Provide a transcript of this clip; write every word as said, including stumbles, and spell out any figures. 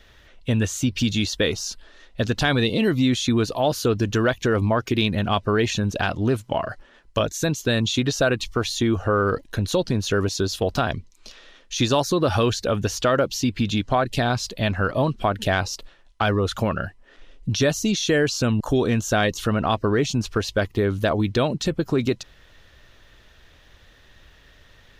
in the C P G space. At the time of the interview, she was also the director of marketing and operations at Live Bar. But since then, she decided to pursue her consulting services full-time. She's also the host of the Startup C P G podcast and her own podcast, Iro's Corner. Jessie shares some cool insights from an operations perspective that we don't typically get to.